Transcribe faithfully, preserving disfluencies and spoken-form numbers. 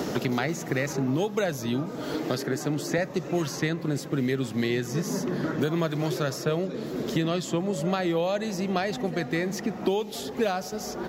do que mais cresce no Brasil. Nós crescemos sete por cento nesses primeiros meses, dando uma demonstração que nós somos maiores e mais competentes que todos, graças